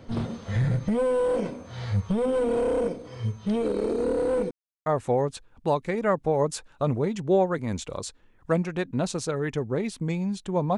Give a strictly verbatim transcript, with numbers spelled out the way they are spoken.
Our forts, blockade our ports, and wage war against us, rendered it necessary to raise means to a much